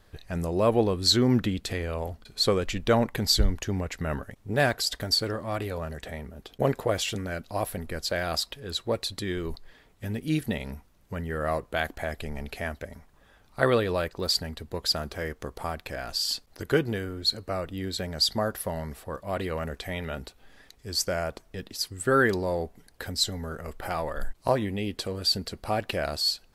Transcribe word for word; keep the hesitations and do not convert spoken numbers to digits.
and the level of zoom detail so that you don't consume too much memory. Next, consider audio entertainment. One question that often gets asked is what to do in the evening when you're out backpacking and camping. I really like listening to books on tape or podcasts. The good news about using a smartphone for audio entertainment is that it's very low consumer of power. All you need to listen to podcasts